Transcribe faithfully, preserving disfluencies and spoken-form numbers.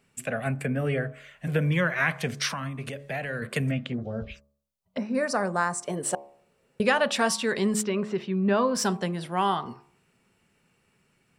that are unfamiliar, and the mere act of trying to get better can make you worse. Here's our last insight. You gotta trust your instincts if you know something is wrong.